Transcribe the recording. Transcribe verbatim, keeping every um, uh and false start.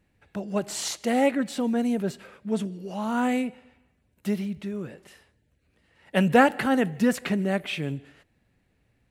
But what staggered so many of us was, why did he do it? And that kind of disconnection